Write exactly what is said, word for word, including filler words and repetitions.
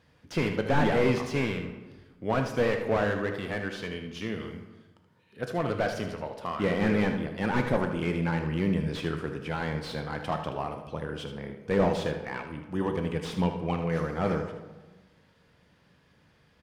team. But that yeah. A's team, once they acquired Rickey Henderson in June, it's one of the best teams of all time. Yeah, and, and and I covered the eighty-nine reunion this year for the Giants, and I talked to a lot of the players, and they, they all said, nah, we, we were going to get smoked one way or another.